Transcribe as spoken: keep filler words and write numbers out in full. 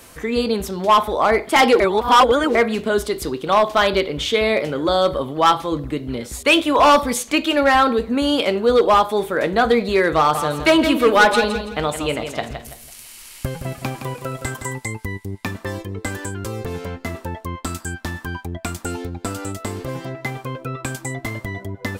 creating some waffle art. Tag it wherever you post it so we can all find it and share in the love of waffle goodness. Thank you all for sticking around with me and Will It Waffle for another year of awesome. awesome. Thank, Thank you for, you for watching, watching, and I'll see you next time.